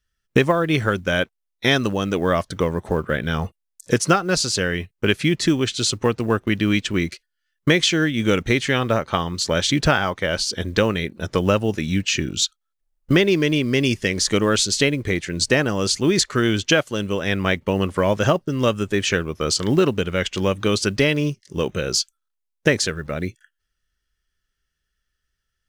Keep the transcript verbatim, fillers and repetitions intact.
They've already heard that, and the one that we're off to go record right now. It's not necessary, but if you too wish to support the work we do each week, make sure you go to patreon.com slash Utah Outcasts and donate at the level that you choose. Many, many, many thanks go to our sustaining patrons, Dan Ellis, Luis Cruz, Jeff Linville, and Mike Bowman for all the help and love that they've shared with us, and a little bit of extra love goes to Danny Lopez. Thanks, everybody.